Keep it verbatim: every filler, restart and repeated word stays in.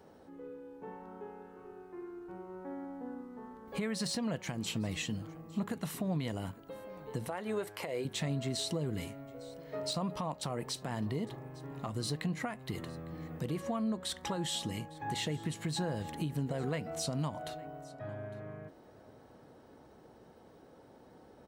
Here is a similar transformation. Look at the formula. The value of K changes slowly. Some parts are expanded, others are contracted. But if one looks closely, the shape is preserved, even though lengths are not.